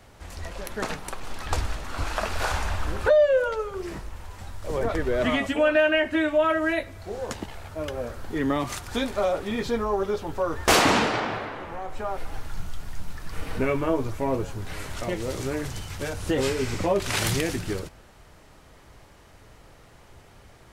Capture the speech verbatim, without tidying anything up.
Woo! That wasn't too bad. Did you get you one down there through the water, Rick? Four. Out of that. Get him wrong. Send, uh, you need to send her over this one first. Rob shot. No, mine was the farthest one. Oh, that one there? Yeah. Well, it was the closest one. He had to kill it.